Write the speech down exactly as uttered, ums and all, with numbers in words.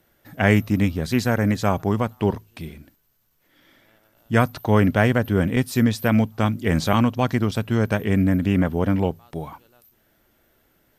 Äitini ja sisareni saapuivat Turkkiin. Jatkoin päivätyön etsimistä, mutta en saanut vakituista työtä ennen viime vuoden loppua.